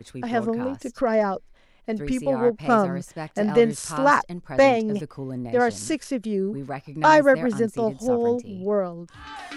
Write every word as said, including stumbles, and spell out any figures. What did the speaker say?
which we I have only to cry out, and people will come and then slap, and bang. Of the Kulin Nation. There are six of you. We recognize I represent the whole sovereignty. World.